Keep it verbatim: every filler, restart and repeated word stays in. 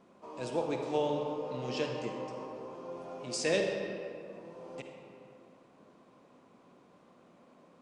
is what we call mujaddid. He said,